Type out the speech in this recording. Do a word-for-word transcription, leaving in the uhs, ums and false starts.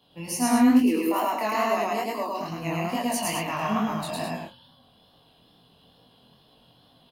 三條佛街為一個朋友一齊打麻將